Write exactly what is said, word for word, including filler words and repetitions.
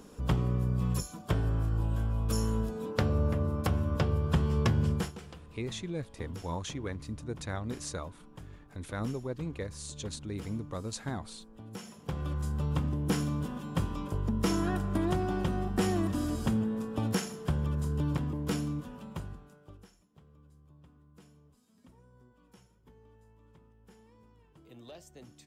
Here she left him while she went into the town itself and found the wedding guests just leaving the brother's house. In less than